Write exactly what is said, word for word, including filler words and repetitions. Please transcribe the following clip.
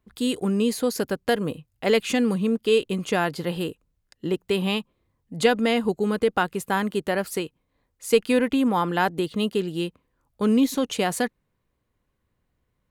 کی انیس سو ستتر میں الیکشن مہم کے انچارج رہے لکھتے ہیں جب میں حکومت پاکستان کی طرف سے سیکورٹی معاملات دیکھنے کے لیے انیس سو چھیاسٹھ ۔